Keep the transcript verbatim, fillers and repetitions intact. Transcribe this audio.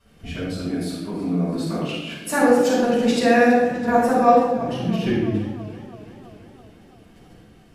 Miesięcy, więc powinno nam wystarczyć. Cały sprzęt oczywiście pracował? Oczywiście.